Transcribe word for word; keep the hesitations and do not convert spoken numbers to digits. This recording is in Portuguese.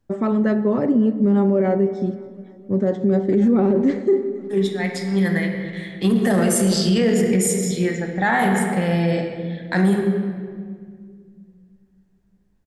Falando agorinha com meu namorado aqui. Vontade de comer uma feijoada. Feijoadinha, né? Então, esses dias, esses dias atrás, é, a minha